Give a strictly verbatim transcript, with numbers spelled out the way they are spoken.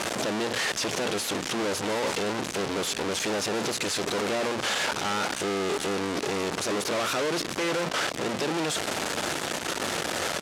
también ciertas reestructuras, ¿no? en, en, los, en los financiamientos que se otorgaron a, eh, el, eh, pues a los trabajadores, pero en términos